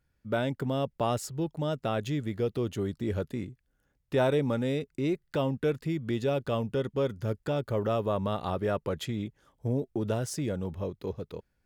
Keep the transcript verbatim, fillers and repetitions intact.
બેંકમાં પાસબુકમાં તાજી વિગતો જોઈતી હતી ત્યારે મને એક કાઉન્ટરથી બીજા કાઉન્ટર પર ધક્કા ખવડાવવામાં આવ્યા પછી હું ઉદાસી અનુભવતો હતો.